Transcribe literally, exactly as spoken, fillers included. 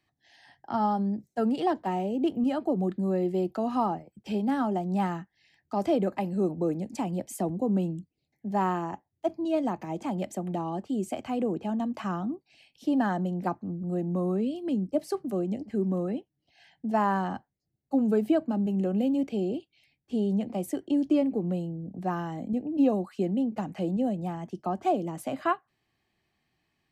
Ờm, tớ nghĩ là cái định nghĩa của một người về câu hỏi thế nào là nhà có thể được ảnh hưởng bởi những trải nghiệm sống của mình. Và tất nhiên là cái trải nghiệm sống đó thì sẽ thay đổi theo năm tháng, khi mà mình gặp người mới, mình tiếp xúc với những thứ mới. Và cùng với việc mà mình lớn lên như thế, thì những cái sự ưu tiên của mình và những điều khiến mình cảm thấy như ở nhà thì có thể là sẽ khác.